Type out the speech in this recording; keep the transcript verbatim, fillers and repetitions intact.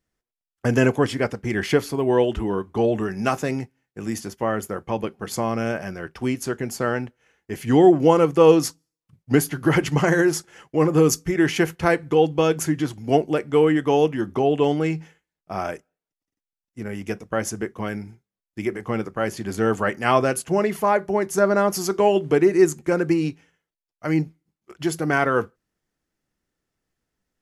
And then, of course, you got the Peter Schiffs of the world who are gold or nothing, at least as far as their public persona and their tweets are concerned. If you're one of those Mister Grudgemeyers, one of those Peter Schiff type gold bugs who just won't let go of your gold, you're gold only, uh, you know, you get the price of Bitcoin. You get Bitcoin at the price you deserve. Right now, that's twenty-five point seven ounces of gold, but it is going to be, I mean, just a matter of